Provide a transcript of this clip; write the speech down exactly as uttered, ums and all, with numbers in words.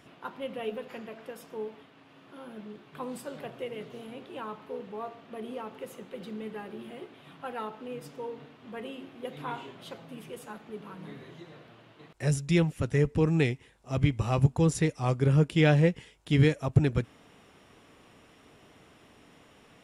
अपने driver conductors को counsel करते रहते हैं कि आपको बहुत बड़ी आपके सिर पे जिम्मेदारी है और आपने इसको बड़ी यथाशक्ति के साथ निभाना है। एसडीएम फतेहपुर ने अभिभावकों से आग्रह किया है कि वे अपने बच्चों